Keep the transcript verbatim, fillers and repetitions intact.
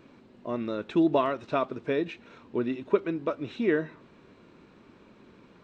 on the toolbar at the top of the page, or the equipment button here